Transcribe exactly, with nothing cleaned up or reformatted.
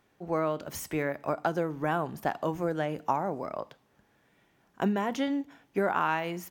world of spirit or other realms that overlay our world. Imagine your eyes